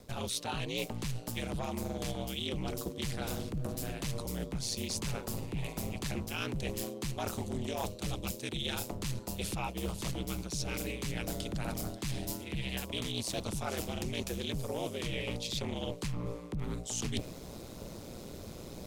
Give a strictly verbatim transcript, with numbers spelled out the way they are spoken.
Austani, eravamo io, Marco Pica eh, come bassista e cantante, Marco Gugliotta alla batteria e Fabio, Fabio Baldassarri alla chitarra. E abbiamo iniziato a fare banalmente delle prove e ci siamo subito